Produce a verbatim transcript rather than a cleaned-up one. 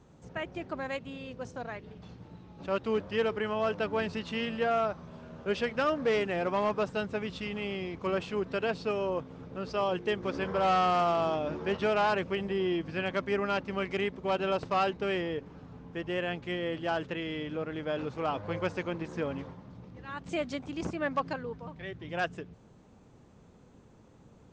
aspetti e come vedi questo rally? Ciao a tutti, è la prima volta qua in Sicilia. Lo shakedown bene, eravamo abbastanza vicini con l'asciutta, adesso non so, il tempo sembra peggiorare, quindi bisogna capire un attimo il grip qua dell'asfalto e vedere anche gli altri il loro livello sull'acqua in queste condizioni. Grazie, gentilissima, in bocca al lupo. Crepi, grazie.